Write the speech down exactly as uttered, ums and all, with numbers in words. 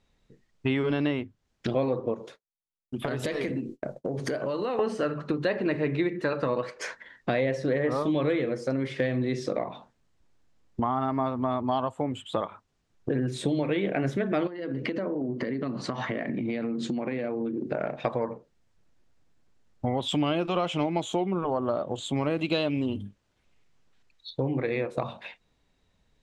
هي يونانية. غلط برضه. انا الفارسية. متاكد. وبت... والله بص، انا كنت متاكد انك هتجيب الثلاثه غلط. هي س- هي اه، السومريه، بس انا مش فاهم ليه الصراحه. ما انا ما ما ما اعرفهمش بصراحة. السومريه انا سمعت المعلومه دي قبل كده، وتقريبا صح يعني، هي السومريه او الحضاره. هو السومرية دول عشان هم سمر، ولا السومرية دي جاية منين؟ سومريه صح.